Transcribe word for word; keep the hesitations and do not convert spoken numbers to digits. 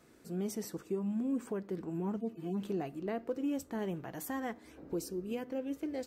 Los meses surgió muy fuerte el rumor de que Ángela Aguilar podría estar embarazada, pues subía a través de las